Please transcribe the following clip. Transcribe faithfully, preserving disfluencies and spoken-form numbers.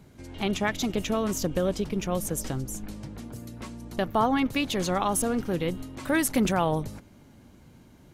and traction control and stability control systems. The following features are also included: cruise control,